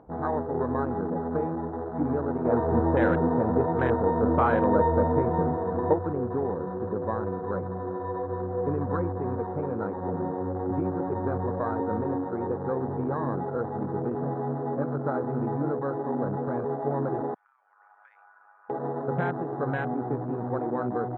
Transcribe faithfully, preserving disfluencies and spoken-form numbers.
Powerful reminder that faith, humility, and sincerity can dismantle societal expectations, opening doors to divine grace. In embracing the Canaanite woman, Jesus exemplifies a ministry that goes beyond earthly divisions, emphasizing the universal and transformative. The passage from Matthew fifteen twenty-one, verse